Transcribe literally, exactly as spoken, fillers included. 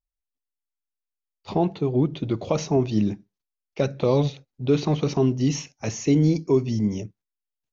trente route de Croissanville, quatorze, deux cent soixante-dix à Seigny-aux-Vignes